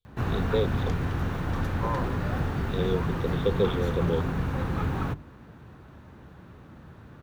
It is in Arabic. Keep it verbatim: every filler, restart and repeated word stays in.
إنتاج صح. آه. أيوه كنت أنا فاكر زمان.